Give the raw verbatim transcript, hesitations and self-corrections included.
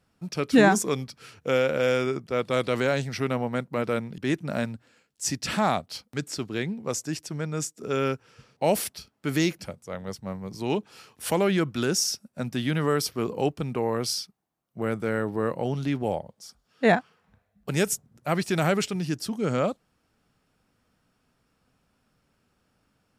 Tattoos ja. und äh, da, da, da wäre eigentlich ein schöner Moment, mal dein Beten ein Zitat mitzubringen, was dich zumindest äh, oft bewegt hat, sagen wir es mal so. Follow your bliss and the universe will open doors where there were only walls. Ja. Und jetzt habe ich dir eine halbe Stunde hier zugehört.